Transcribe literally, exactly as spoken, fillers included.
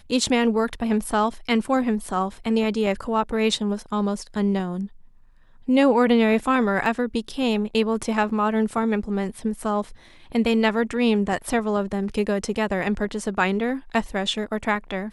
Each man worked by himself and for himself, and the idea of cooperation was almost unknown. No ordinary farmer ever became able to have modern farm implements himself, and they never dreamed that several of them could go together and purchase a binder, a thresher, or tractor.